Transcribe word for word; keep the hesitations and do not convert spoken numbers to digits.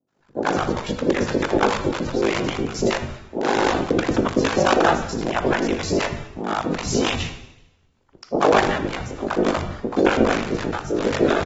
свои листья. Целесообразности необходимости пресечь повальное место, которое будет